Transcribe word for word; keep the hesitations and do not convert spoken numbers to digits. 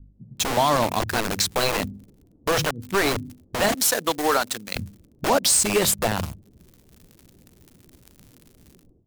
Tomorrow I'll kind of explain it. Verse number three, then said the Lord unto me, what seest thou?